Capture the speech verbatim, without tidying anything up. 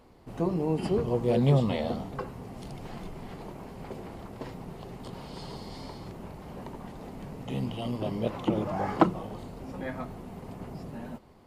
Okay, అన్నీ ఉన్నాయా? అంబేద్కర్